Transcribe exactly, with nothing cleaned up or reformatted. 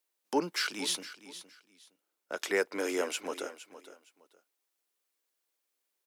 Bund schließen, erklärt Miriams Mutter.